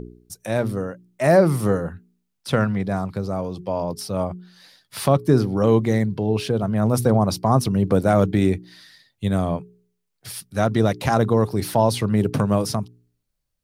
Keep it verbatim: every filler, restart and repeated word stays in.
ever, ever turn me down because I was bald. So fuck this Rogaine bullshit. I mean, unless they want to sponsor me, but that would be, you know, that'd be like categorically false for me to promote something